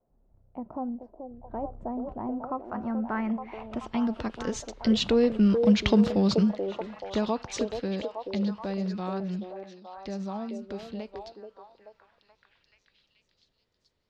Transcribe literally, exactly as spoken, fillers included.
Er kommt, reibt seinen kleinen Kopf an ihrem Bein, das eingepackt ist in Stulpen und Strumpfhosen. Der Rockzipfel endet bei den Waden, der Saum befleckt.